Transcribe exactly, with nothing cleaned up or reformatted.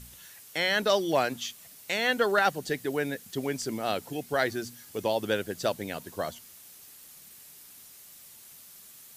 and a lunch and a raffle ticket to win to win some uh, cool prizes with all the benefits helping out the cross.